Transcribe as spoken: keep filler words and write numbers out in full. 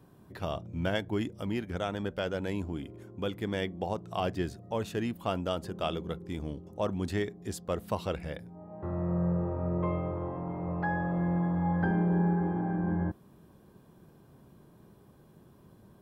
मैं कोई अमीर घराने में पैदा नहीं हुई, बल्कि मैं एक बहुत आजिज और शरीफ खानदान से ताल्लुक रखती हूँ और मुझे इस पर फख्र है।